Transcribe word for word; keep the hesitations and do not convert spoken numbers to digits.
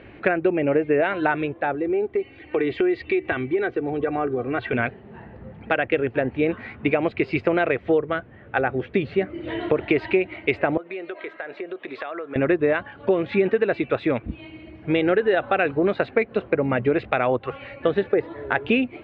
buscando menores de edad, lamentablemente. Por eso es que también hacemos un llamado al gobierno nacional para que replanteen, digamos, que exista una reforma a la justicia, porque es que estamos viendo que están siendo utilizados los menores de edad conscientes de la situación, menores de edad para algunos aspectos, pero mayores para otros. Entonces, pues aquí